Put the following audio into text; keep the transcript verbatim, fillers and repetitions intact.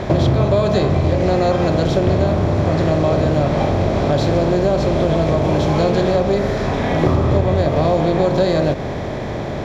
નિષ્કામ ભાવથી યજ્ઞના નારના દર્શન લીધા, પંચનાથ મહાદેવના આશીર્વાદ લીધા, સંતોષનાથ બાપુને શ્રદ્ધાંજલિ આપી અને ખૂબ અમે ભાવ વિભોર થઈ અને